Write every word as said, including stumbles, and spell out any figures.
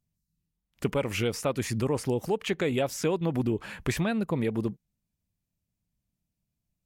тепер вже в статусі дорослого хлопчика, я все одно буду письменником, я буду